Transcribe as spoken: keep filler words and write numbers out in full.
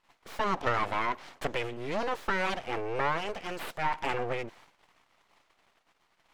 Phantasm to be unified in mind and, and